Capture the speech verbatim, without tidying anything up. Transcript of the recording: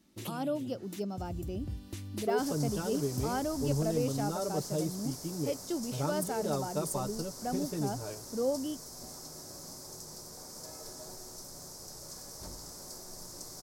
ಆರೋಗ್ಯ ಉದ್ಯಮವಾಗಿದೆ. ಗ್ರಾಹಕರಿಗೆ ಆರೋಗ್ಯ ಪ್ರವೇಶಾವಕಾಶವನ್ನು ಹೆಚ್ಚು ವಿಶ್ವಾಸಾರ್ಹವಾಗಿಸಲು ಪ್ರಮುಖ ರೋಗಿ